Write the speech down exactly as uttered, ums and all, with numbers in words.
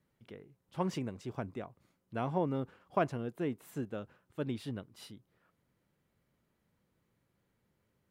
给窗型冷气换掉，然后呢换成了这一次的分离式冷气。